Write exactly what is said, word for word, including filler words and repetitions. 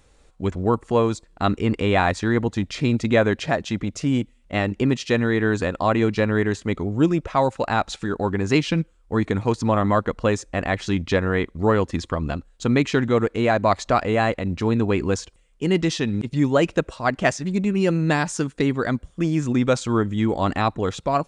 with workflows um, in A I. So you're able to chain together ChatGPT and image generators and audio generators to make really powerful apps for your organization, or you can host them on our marketplace and actually generate royalties from them. So make sure to go to A I box dot A I and join the waitlist. In addition, if you like the podcast, if you could do me a massive favor and please leave us a review on Apple or Spotify,